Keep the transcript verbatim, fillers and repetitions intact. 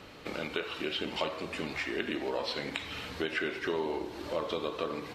Այնտեղ ես իմ հայտնություն չի էլի, որ ասենք վերջերջո արձադատարն